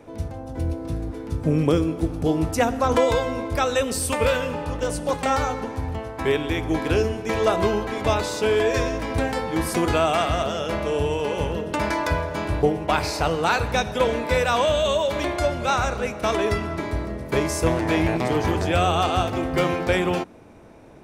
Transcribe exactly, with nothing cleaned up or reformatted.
Um mango ponteado a longa, lenço branco desbotado, pelego grande, lanudo e bacheiro, velho surrado. Bombacha larga, grongueira, homem com garra e talento, feição bem de judiado, campeiro